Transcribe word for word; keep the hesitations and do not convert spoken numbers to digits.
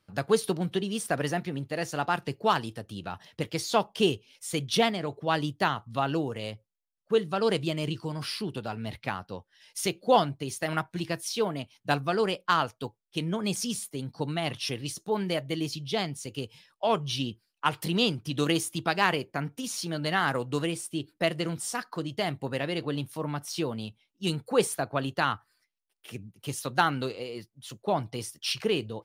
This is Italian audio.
Da questo punto di vista, per esempio, mi interessa la parte qualitativa, perché so che se genero qualità, valore, quel valore viene riconosciuto dal mercato. Se Quantest è un'applicazione dal valore alto che non esiste in commercio e risponde a delle esigenze che oggi altrimenti dovresti pagare tantissimo denaro, dovresti perdere un sacco di tempo per avere quelle informazioni, io in questa qualità che, che sto dando eh, su Quantest ci credo